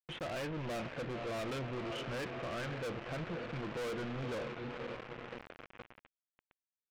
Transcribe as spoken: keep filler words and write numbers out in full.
Die gotische Eisenbahnkathedrale wurde schnell zu einem der bekanntesten Gebäude New Yorks.